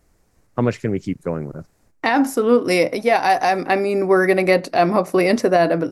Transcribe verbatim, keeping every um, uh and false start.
how much can we keep going with? Absolutely. Yeah, I, I, I mean, we're going to get um, hopefully into that a,